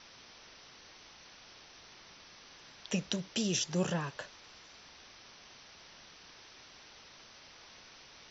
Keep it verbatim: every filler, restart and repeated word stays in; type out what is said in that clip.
Ты тупишь, дурак.